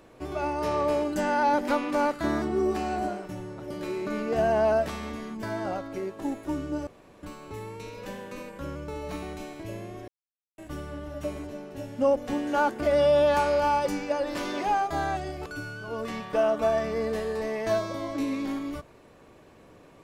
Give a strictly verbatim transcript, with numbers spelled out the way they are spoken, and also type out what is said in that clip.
Mau nakama kuwa Akea inake kupuna No punake alai alihamai No ikawai lele